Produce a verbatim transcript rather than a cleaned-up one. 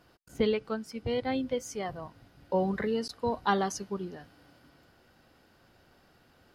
Se le considera indeseado o un riesgo a la seguridad.